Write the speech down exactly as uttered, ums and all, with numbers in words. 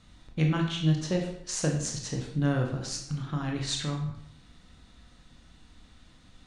imaginative, sensitive, nervous and highly strung.